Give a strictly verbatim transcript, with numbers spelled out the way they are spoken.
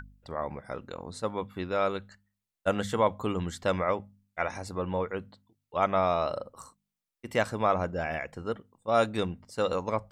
معهم حلقة، وسبب في ذلك لأن الشباب كلهم اجتمعوا على حسب الموعد، وأنا قلت يا أخي ما لها داعي أعتذر، فقمت ضغطت